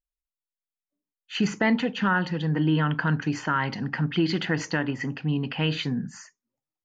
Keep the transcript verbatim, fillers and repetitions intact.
She spent her childhood in the Leon countryside and completed her studies in communications.